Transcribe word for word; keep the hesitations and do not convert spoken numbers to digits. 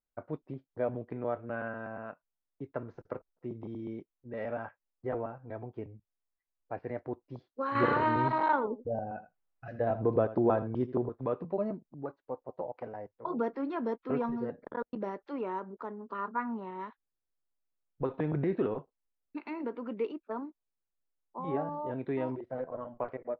putih, nggak mungkin warna hitam seperti di daerah Jawa, nggak mungkin. Pasirnya putih, jernih, Wow. ada ada bebatuan gitu, batu-batu pokoknya buat spot foto oke lah itu. Oh, batunya batu Terus yang juga literally batu ya, bukan karang ya. batu yang gede itu loh, Mm-mm, batu gede hitam. iya, yang itu yang Oh, bisa orang pakai buat